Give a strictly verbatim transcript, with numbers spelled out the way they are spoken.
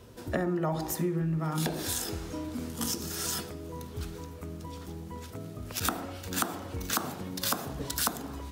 ähm, Lauchzwiebeln waren.